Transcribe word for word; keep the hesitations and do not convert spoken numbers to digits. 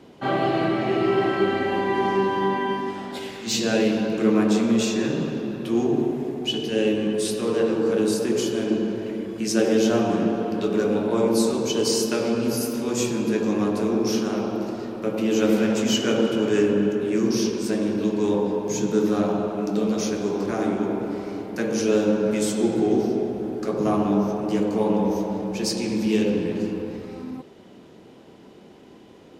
Dzisiaj gromadzimy się tu, przy tym stole eucharystycznym i zawierzamy dobremu Ojcu przez stawiennictwo świętego Mateusza, papieża Franciszka, który już za niedługo przybywa do naszego kraju, także biskupów, kapłanów, diakonów, wszystkich wiernych.